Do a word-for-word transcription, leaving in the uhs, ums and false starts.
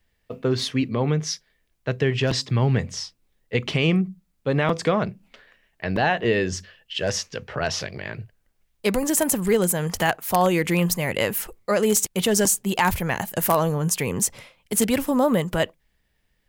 those sweet moments, that they're just moments. It came, but now it's gone. And that is just depressing, man. It brings a sense of realism to that follow your dreams narrative, or at least it shows us the aftermath of following one's dreams. It's a beautiful moment, but